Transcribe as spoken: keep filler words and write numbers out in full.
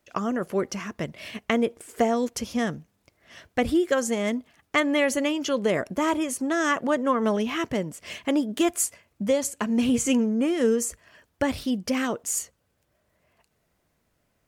honor for it to happen. And it fell to him. But he goes in and there's an angel there. That is not what normally happens. And he gets this amazing news, but he doubts.